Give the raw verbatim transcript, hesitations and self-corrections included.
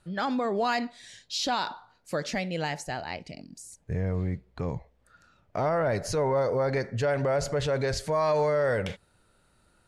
number one shop for trendy lifestyle items. There we go. All right, so we'll, we'll get joined by our special guest forward.